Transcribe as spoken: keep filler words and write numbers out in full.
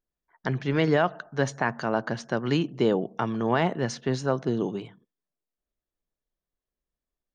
En primer lloc, destaca la que establí Déu amb Noè després del diluvi.